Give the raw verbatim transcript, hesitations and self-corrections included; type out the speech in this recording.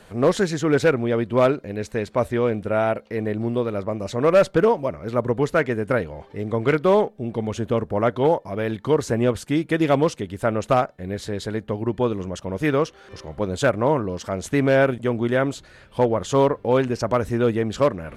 No sé si suele ser muy habitual en este espacio entrar en el mundo de las bandas sonoras, pero bueno, es la propuesta que te traigo. En concreto, un compositor polaco, Abel Korzeniowski, que digamos que quizá no está en ese selecto grupo de los más conocidos, pues como pueden ser, ¿no?, los Hans Zimmer, John Williams, Howard Shore o el desaparecido James Horner.